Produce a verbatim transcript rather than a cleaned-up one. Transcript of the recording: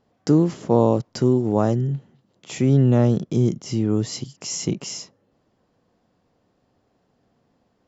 two four two one three nine eight zero six six